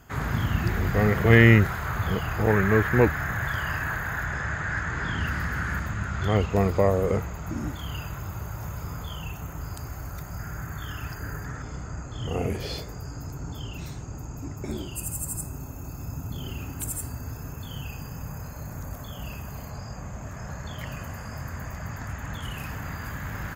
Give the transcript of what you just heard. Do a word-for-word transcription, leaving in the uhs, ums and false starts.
Burning clean. Holding no smoke. Nice burning fire right there. Nice.